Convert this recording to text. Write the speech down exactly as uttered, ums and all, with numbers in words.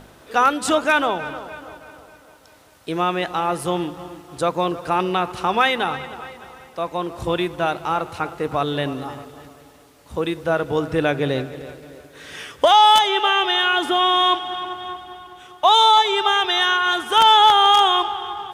কাঁদছো কেন? ইমামে আজম যখন কান্না থামায় না তখন খরিদ্দার আর থাকতে পারলেন না। খরিদ্দার বলতে লাগলেন, ও ইমামে আজম, ও ইমামে আজম,